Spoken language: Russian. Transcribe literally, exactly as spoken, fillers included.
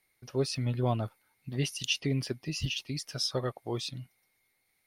восемь миллионов двести четырнадцать тысяч триста сорок восемь.